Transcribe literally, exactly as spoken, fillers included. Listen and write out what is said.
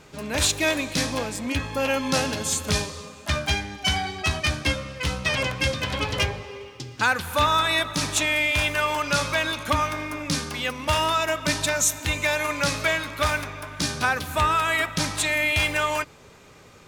Neškeni che vuoi mi per me ne sto Arfaie puccino una belcon Via mare beccia spiegare una belcon Arfaie puccino